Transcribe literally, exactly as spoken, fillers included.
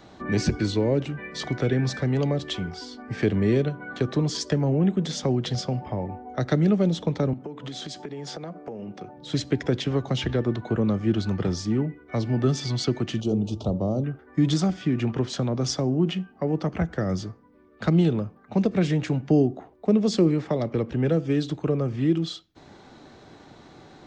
Nesse episódio, escutaremos Camila Martins, enfermeira que atua no Sistema Único de Saúde em São Paulo. A Camila vai nos contar um pouco de sua experiência na ponta, sua expectativa com a chegada do coronavírus no Brasil, as mudanças no seu cotidiano de trabalho e o desafio de um profissional da saúde ao voltar para casa. Camila, conta pra gente um pouco, quando você ouviu falar pela primeira vez do coronavírus?